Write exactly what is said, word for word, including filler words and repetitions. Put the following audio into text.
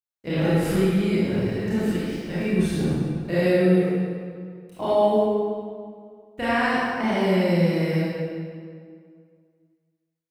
Eller Den Frie, eller den hed Fri, jeg kan ikke huske det nu. Øhm, og der øh